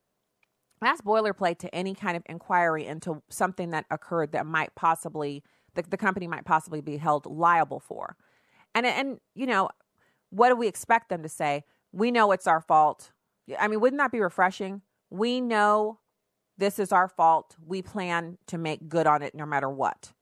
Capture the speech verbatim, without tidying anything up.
That's boilerplate to any kind of inquiry into something that occurred that might possibly, the, the company might possibly be held liable for. And, and, you know, what do we expect them to say? We know it's our fault. I mean, wouldn't that be refreshing? We know this is our fault. We plan to make good on it no matter what.